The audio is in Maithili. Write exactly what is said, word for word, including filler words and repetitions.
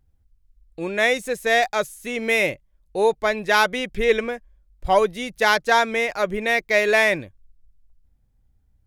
उन्नैस सय अस्सीमे ओ पञ्जाबी फिल्म फौजी चाचामे अभिनय कयलनि।